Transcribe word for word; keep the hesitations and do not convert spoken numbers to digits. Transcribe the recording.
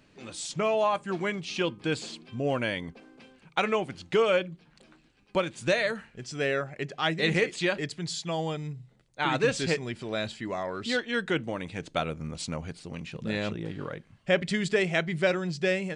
the snow off your windshield this morning. I don't know if it's good, but it's there. It's there. It, I think it hits you. It, it's been snowing ah, this consistently hit, for the last few hours. Your, your good morning hits better than the snow hits the windshield, actually. Yeah, yeah you're right. Happy Tuesday. Happy Veterans Day.